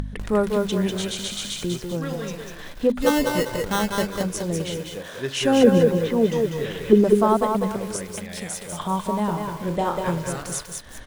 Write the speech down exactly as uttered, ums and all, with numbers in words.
working generation these words. He applied with the perfect consolation, showing him the children whom the father embraced and kissed for half an hour without being satisfied.